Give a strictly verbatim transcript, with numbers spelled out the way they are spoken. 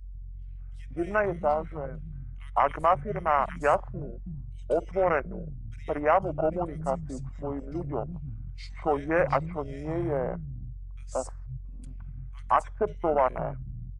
Jedna je tá, že ak má firma jasnú, otvorenú, priamu komunikáciu k svojim ľuďom, čo je a čo nie je akceptované